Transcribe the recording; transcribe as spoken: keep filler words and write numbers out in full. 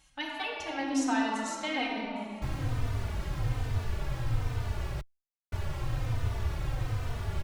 I thanked him and decided to stay.